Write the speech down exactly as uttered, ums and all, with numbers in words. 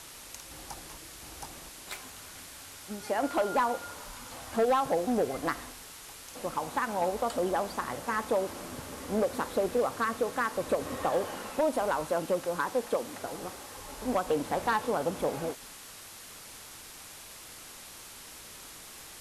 想退休，退休好悶啊！做後生我好多退休晒，加租五六十歲都話加租加到做唔到，搬上樓上做做下都做唔到咯。咁我哋唔使加租係咁做起。